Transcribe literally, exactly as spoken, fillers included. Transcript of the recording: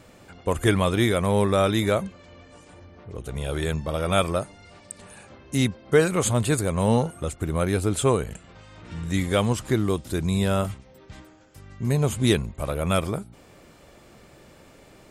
porque el Madrid ganó la Liga, lo tenía bien para ganarla, y Pedro Sánchez ganó las primarias del P S O E. Digamos que lo tenía menos bien para ganarla,